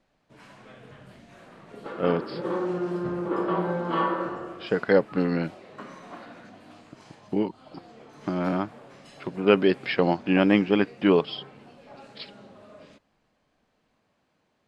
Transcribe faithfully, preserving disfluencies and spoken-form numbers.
Evet. Şaka yapmıyorum ya. Bu ha, çok güzel bir etmiş ama. Dünyanın en güzel eti diyorlar.